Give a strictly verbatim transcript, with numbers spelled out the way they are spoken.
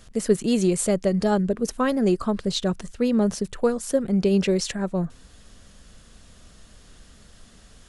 This was easier said than done, but was finally accomplished after three months of toilsome and dangerous travel.